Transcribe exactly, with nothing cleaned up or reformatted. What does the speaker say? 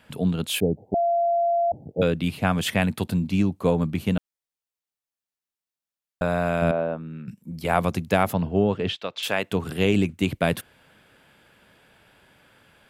onder het zweep. Uh, die gaan waarschijnlijk tot een deal komen beginnen. Uh, ja, wat ik daarvan hoor is dat zij toch redelijk dicht bij het